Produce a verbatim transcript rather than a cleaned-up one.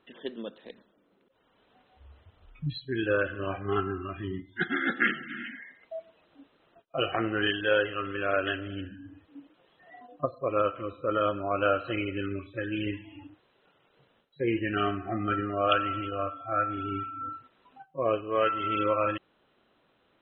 की खिदमत है। बिस्मिल्लाहिर्रहमानिर्रहीम। अल्हम्दुलिल्लाहि रब्बिल आलमीन, अस्सलातु वस्सलामु अला सय्यिदिल मुरसलीन सय्यिदिना मुहम्मद व आलिहि व अस्हाबिहि व अज़वाजिहि व